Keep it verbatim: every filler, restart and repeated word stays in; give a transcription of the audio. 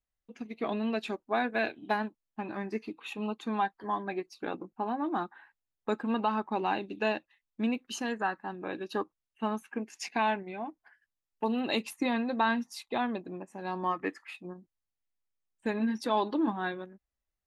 Tabii ki onun da çok var ve ben, hani, önceki kuşumla tüm vaktimi onunla geçiriyordum falan ama bakımı daha kolay. Bir de minik bir şey zaten, böyle, çok sana sıkıntı çıkarmıyor. Onun eksi yönünü ben hiç görmedim mesela muhabbet kuşunun. Senin hiç oldu mu hayvanın?